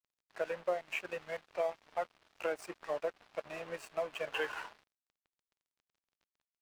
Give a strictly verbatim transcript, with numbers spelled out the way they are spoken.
Kalimba initially made the Hut Tracy product; the name is now generic.